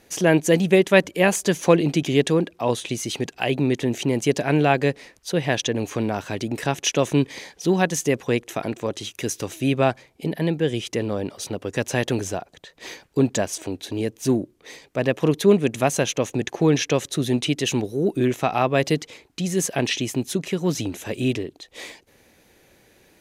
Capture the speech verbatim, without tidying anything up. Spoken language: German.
Island sei die weltweit erste voll integrierte und ausschließlich mit Eigenmitteln finanzierte Anlage zur Herstellung von nachhaltigen Kraftstoffen. So hat es der Projektverantwortliche Christoph Weber in einem Bericht der Neuen Osnabrücker Zeitung gesagt. Und das funktioniert so. Bei der Produktion wird Wasserstoff mit Kohlenstoff zu synthetischem Rohöl verarbeitet, dieses anschließend zu Kerosin veredelt.